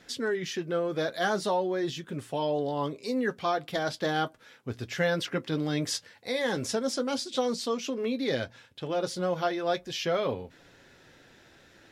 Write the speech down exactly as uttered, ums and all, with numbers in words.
Listener, you should know that, as always, you can follow along in your podcast app with the transcript and links, and send us a message on social media to let us know how you like the show.